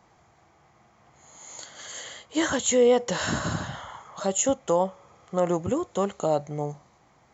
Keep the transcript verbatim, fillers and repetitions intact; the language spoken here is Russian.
я хочу это хочу то но люблю только одну